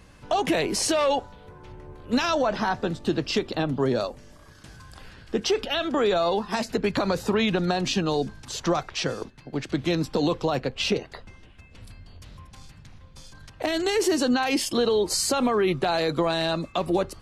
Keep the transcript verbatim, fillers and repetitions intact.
Okay, so now what happens to the chick embryo? The chick embryo has to become a three-dimensional structure, which begins to look like a chick. And this is a nice little summary diagram of what's